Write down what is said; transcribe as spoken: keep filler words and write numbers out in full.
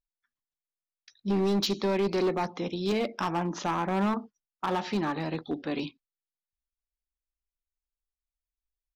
I vincitori delle batterie avanzarono alla finale recuperi.